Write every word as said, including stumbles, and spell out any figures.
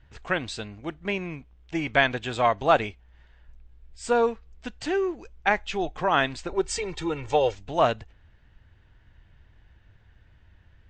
crimson would mean the bandages are bloody. So the two actual crimes that would seem to involve blood